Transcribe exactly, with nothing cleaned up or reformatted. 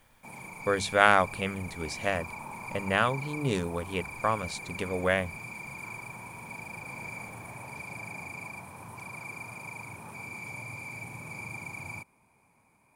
for his vow came into his head, and now he knew what he had promised to give away.